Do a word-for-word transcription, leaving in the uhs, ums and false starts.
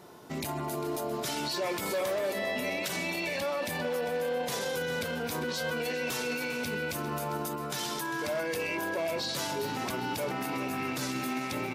Somebody up on display kay Pasko man lagi.